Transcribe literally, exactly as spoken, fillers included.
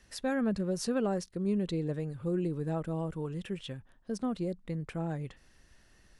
Experiment of a civilized community living wholly without art or literature has not yet been tried.